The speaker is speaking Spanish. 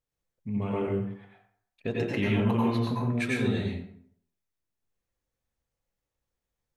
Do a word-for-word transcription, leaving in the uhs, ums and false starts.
Vale. Fíjate que yo no conozco mucho de,